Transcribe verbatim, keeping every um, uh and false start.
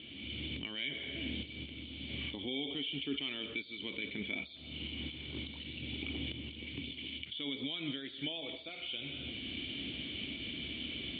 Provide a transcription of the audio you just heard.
All right? The whole Christian church on earth, this is what they confess. So with one very small exception,